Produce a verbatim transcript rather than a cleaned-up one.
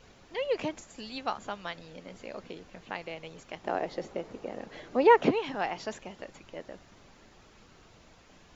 No, you can just leave out some money and then say, okay, you can fly there, and then you scatter our ashes there together. Oh yeah, can we have our ashes scattered together?